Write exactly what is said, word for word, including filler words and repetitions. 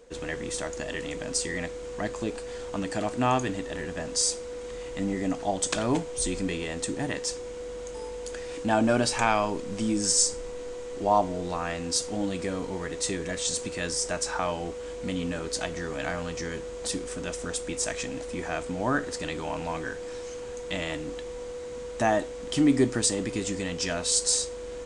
whenever you start the editing event. So you're going to right click on the cutoff knob and hit edit events. And you're going to Alt O so you can begin to edit. Now notice how these wobble lines only go over to two. That's just because that's how many notes I drew in. I only drew it two for the first beat section. If you have more, it's going to go on longer. And that can be good per se because you can adjust